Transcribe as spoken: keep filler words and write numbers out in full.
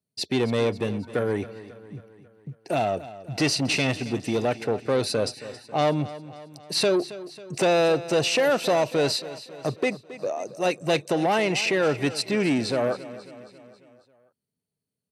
Speeda may have been very uh, disenchanted with the electoral process. Um, so the the sheriff's office, a big uh, like like the lion's share of its duties are